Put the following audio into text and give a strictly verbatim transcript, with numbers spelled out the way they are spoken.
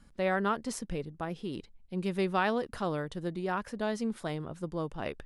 They are not dissipated by heat and give a violet color to the deoxidizing flame of the blowpipe.